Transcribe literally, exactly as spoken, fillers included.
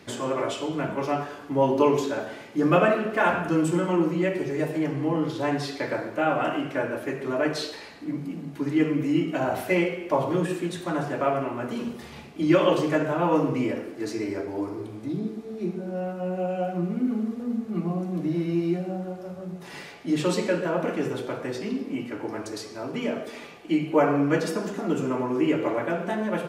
So de Braçó, una cosa molt dolça. I em va venir al cap doncs, una melodia que jo ja feia molts anys que cantava i que de fet la vaig, podríem dir, fer pels meus fills quan es llevaven al matí. I jo els hi cantava Bon dia. I els hi deia Bon dia, bon dia. I això els hi cantava perquè es despertessin i que comencessin el dia. I quan vaig estar buscant una melodia per la cantanya vaig